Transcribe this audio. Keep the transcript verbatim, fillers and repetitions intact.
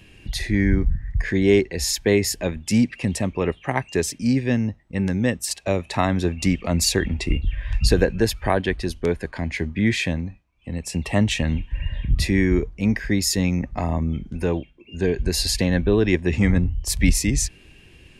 to create a space of deep contemplative practice, even in the midst of times of deep uncertainty, so that this project is both a contribution in its intention to increasing um, the, the, the sustainability of the human species,